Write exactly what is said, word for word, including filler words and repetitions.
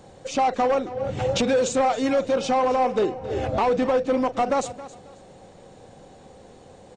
شاکول چې د اسرائیلو تر شا ولاړ دی او د بیت المقدس